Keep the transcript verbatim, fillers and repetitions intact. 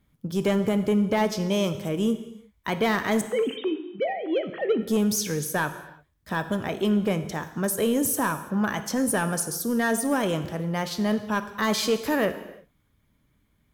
gidan gandun daji na Yankari a da an san shi da Yankari Games Reserve kafin a inganta matsayinsa kuma a canza masa suna zuwa Yankari National Park a shekarar